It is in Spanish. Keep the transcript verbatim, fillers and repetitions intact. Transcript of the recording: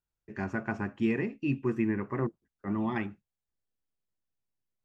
casa, casa quiere y pues dinero para una casa no hay.